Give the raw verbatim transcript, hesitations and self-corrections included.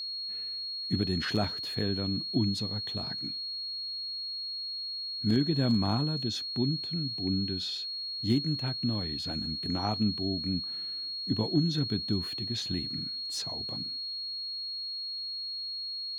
über den Schlachtfeldern unserer Klagen. Möge der Maler des bunten Bundes jeden Tag neu seinen Gnadenbogen über unser bedürftiges Leben zaubern.